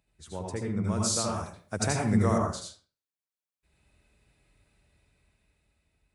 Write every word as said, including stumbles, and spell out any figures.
while taking the mud side, attacking the guards.